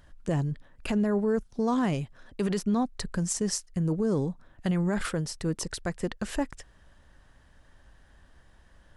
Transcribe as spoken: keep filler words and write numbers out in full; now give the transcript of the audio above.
then can their worth lie if it is not to consist in the will and in reference to its expected effect?